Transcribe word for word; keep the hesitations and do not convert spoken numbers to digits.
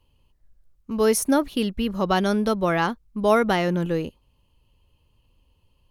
বৈষ্ণৱ শিল্পী ভবানন্দ বৰা বৰবায়নলৈ